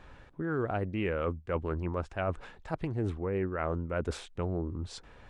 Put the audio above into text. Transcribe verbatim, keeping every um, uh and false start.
Queer idea of Dublin he must have, tapping his way round by the stones.